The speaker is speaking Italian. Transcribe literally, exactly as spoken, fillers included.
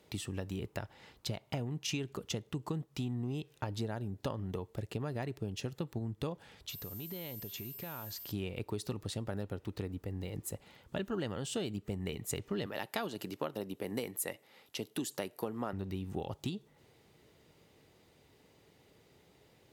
sulla dieta, cioè è un circo, cioè tu continui a girare in tondo, perché magari poi a un certo punto ci torni dentro, ci ricaschi, e questo lo possiamo prendere per tutte le dipendenze. Ma il problema non sono le dipendenze, il problema è la causa che ti porta alle dipendenze, cioè tu stai colmando dei vuoti